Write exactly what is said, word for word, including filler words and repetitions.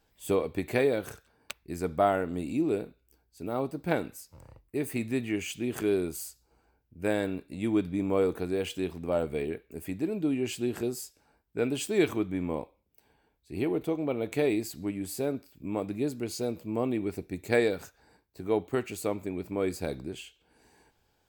So a pikeach is a bar me'ila. So now it depends. If he did your shlichus, then you would be moil because you're shlich l'dvar aveir. If he didn't do your shlichus, then the shlich would be moil. So here we're talking about a case where you sent, the gizber sent money with a pikeach to go purchase something with mois hegdish.